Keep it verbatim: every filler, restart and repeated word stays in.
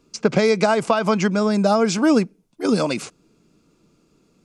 to pay a guy five hundred million dollars, really, really only